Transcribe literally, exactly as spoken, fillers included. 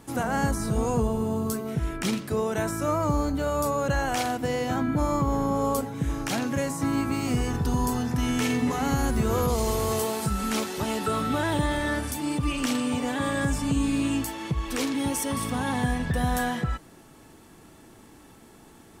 Estás hoy, mi corazón llora de amor al recibir tu último adiós. No puedo más vivir así, tú me haces falta.